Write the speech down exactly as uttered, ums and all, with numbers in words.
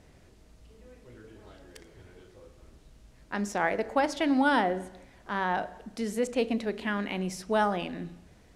When you're dehydrated, and it is other times. I'm sorry. The question was, uh, does this take into account any swelling?